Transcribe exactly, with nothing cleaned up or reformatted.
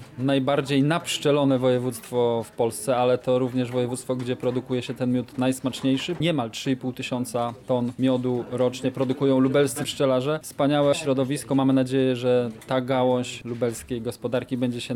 najbardziej napszczelone województwo w Polsce, ale to również województwo, gdzie produkuje się ten miód najsmaczniejszy. Niemal trzy i pół tysiąca ton miodu rocznie produkują lubelscy pszczelarze. Wspaniałe środowisko. Mamy nadzieję, że ta gałąź lubelskiej gospodarki będzie się